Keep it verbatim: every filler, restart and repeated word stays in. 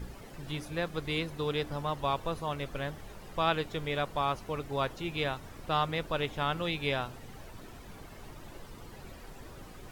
जिसलै बदेस दौरे थमां बापस औने परैंत्त भारत च मेरा पासपोर्ट गोआची गेआ तां में परेशान होई गेआ।